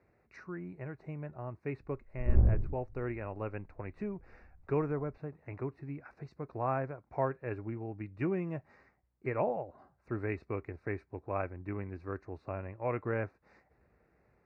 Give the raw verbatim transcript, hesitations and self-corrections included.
Tree Entertainment on Facebook, and at twelve thirty and eleven twenty-two, go to their website and go to the Facebook Live part, as we will be doing it all through Facebook and Facebook Live and doing this virtual signing autograph